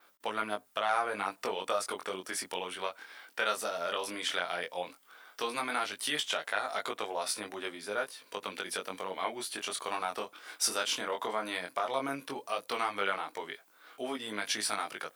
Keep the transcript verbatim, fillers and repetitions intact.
Podľa mňa práve nad tou otázkou, ktorú ty si položila, teraz rozmýšľa aj on. To znamená, že tiež čaká, ako to vlastne bude vyzerať po tom tridsiateho prvého auguste, čo skoro na to sa začne rokovanie parlamentu a to nám veľa napovie. Uvidíme, či sa napríklad